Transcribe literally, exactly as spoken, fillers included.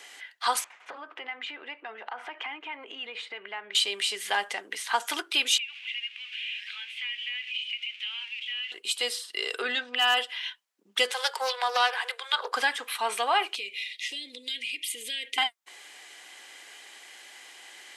Hastalık denen bir şey üretmiyormuş. Aslında kendi kendini iyileştirebilen bir şeymişiz zaten biz. Hastalık diye bir şey yokmuş. Hani bu kanserler, işte tedaviler, işte ölümler, yatalak olmalar, hani bunlar o kadar çok fazla var ki şu an bunların hepsi zaten